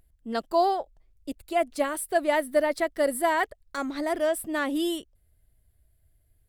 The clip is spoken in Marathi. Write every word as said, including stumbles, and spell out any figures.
नको! इतक्या जास्त व्याजदराच्या कर्जात आम्हाला रस नाही.